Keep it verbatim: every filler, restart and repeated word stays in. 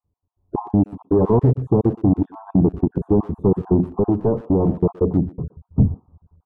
Historiadores se ha distinguido en la investigación sociohistórica y antroposófica.